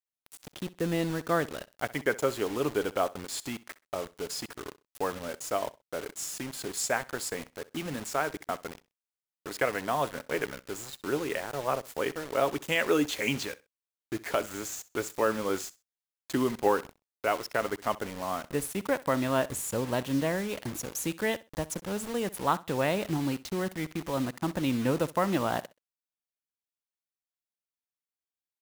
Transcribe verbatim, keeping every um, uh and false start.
keep them in regardless. I think that tells you a little bit about the mystique of the secret formula itself, that it seems so sacrosanct that even inside the company, there's kind of acknowledgement, wait a minute, does this really add a lot of flavor? Well, we can't really change it because this, this formula is too important. That was kind of the company line. The secret formula is so legendary and so secret that supposedly it's locked away and only two or three people in the company know the formula.